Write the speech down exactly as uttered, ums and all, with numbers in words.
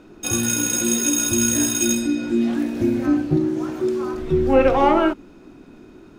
Would all of